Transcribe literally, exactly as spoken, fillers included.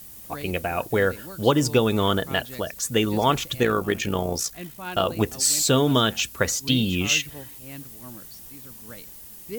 talking about, where what is going on at Netflix? They launched their originals uh, with so much prestige.